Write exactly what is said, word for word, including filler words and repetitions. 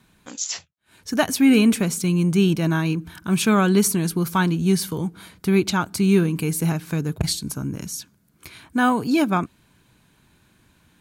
So that's really interesting indeed, and I, I'm sure our listeners will find it useful to reach out to you in case they have further questions on this. Now, Eva,